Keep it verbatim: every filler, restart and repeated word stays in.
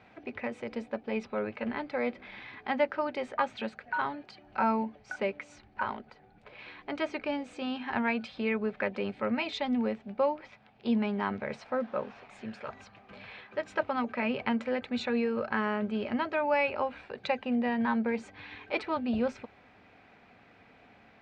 because it is the place where we can enter it, and the code is asterisk pound oh six pound. And as you can see uh, right here, we've got the information with both email numbers for both SIM slots. Let's tap on OK, and let me show you uh, the another way of checking the numbers. It will be useful.